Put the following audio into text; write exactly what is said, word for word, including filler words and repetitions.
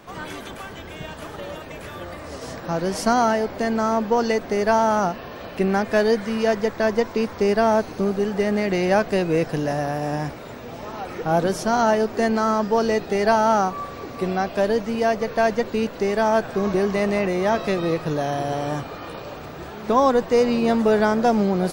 हर सां उत्ते ना बोले तेरा किन्ना कर दिया जट्टा जट्टी तेरा तू दिल दे नेड़े आके वेख लै। हर सां उत्ते ना बोले तेरा किन्ना कर दिया जट्टा जट्टी तेरा तू दिल दे नेड़े आके वेख लै। टोर तेरी अंबरां दा मून